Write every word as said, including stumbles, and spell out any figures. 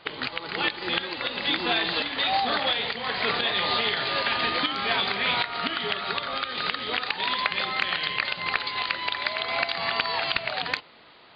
Lexi Lindsay says she makes her way towards the finish here at the two thousand eight New York Roadrunners New York Mini Campaign.